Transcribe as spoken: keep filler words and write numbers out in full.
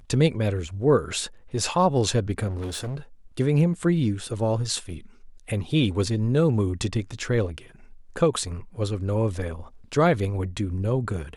To make matters worse, his hobbles had become loosened, giving him free use of all his feet, and he was in no mood to take the trail again. Coaxing was of no avail. Driving would do no good.